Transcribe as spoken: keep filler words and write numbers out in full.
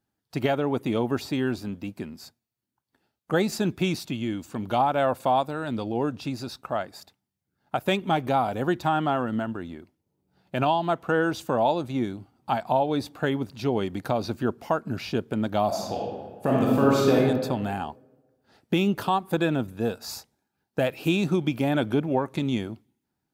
together with the overseers and deacons. Grace and peace to you from God our Father and the Lord Jesus Christ. I thank my God every time I remember you. In all my prayers for all of you, I always pray with joy because of your partnership in the gospel from the first day until now, being confident of this, that he who began a good work in you